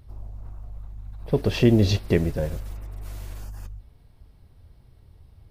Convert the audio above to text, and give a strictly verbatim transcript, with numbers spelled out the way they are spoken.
ちょっと心理実験みたいな。